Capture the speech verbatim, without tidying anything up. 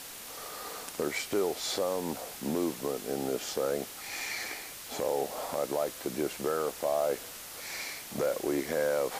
there's still some movement in this thing. So I'd like to just verify that we have